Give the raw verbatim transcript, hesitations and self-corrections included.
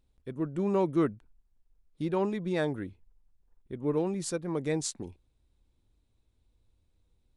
It would do no good. He'd only be angry. It would only set him against me.